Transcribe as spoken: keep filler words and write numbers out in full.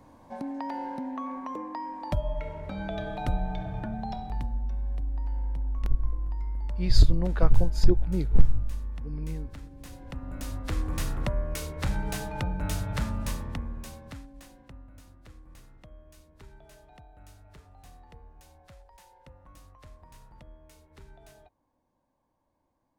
Isso nunca aconteceu comigo, o menino.